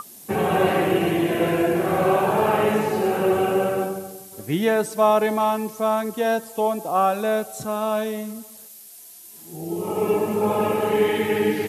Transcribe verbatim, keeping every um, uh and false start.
Wie es war im Anfang, jetzt und alle Zeit.